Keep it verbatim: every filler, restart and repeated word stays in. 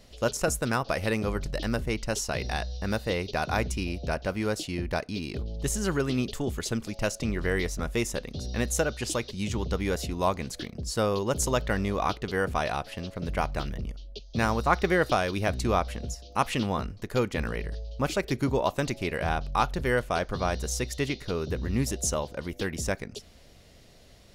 Let's test them out by heading over to the M F A test site at m f a dot i t dot w s u dot e u. This is a really neat tool for simply testing your various M F A settings, and it's set up just like the usual W S U login screen. So let's select our new Okta Verify option from the drop-down menu. Now with Okta Verify, we have two options. Option one, the code generator. Much like the Google Authenticator app, Okta Verify provides a six digit code that renews itself every thirty seconds.